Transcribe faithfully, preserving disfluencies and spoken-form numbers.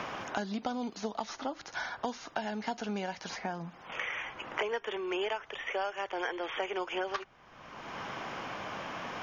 uh, Libanon zo afstraft? Of uh, gaat er meer achter schuil? Ik denk dat er meer achter schuil gaat en, en dat zeggen ook heel veel